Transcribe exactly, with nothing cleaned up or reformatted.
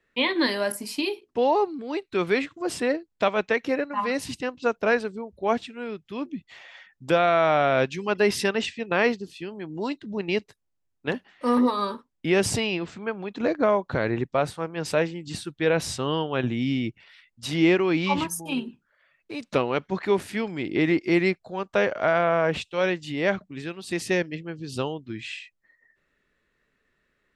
Pena, eu assisti? Pô, muito, eu vejo com você. Tava até querendo ver Tá. esses tempos atrás, eu vi um corte no YouTube da de uma das cenas finais do filme, muito bonita, né? Aham. E assim, o filme é muito legal, cara. Ele passa uma mensagem de superação ali, de Como heroísmo. assim? Então, é porque o filme, ele, ele conta a história de Hércules. Eu não sei se é a mesma visão dos,